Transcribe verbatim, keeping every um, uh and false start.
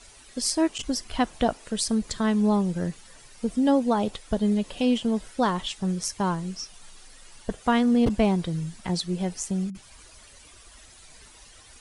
The search was kept up for some time longer, with no light but an occasional flash from the skies, but finally abandoned, as we have seen.